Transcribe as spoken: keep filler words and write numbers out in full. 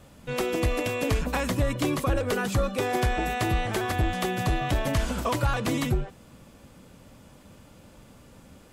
As the king follow when I show get. Okay.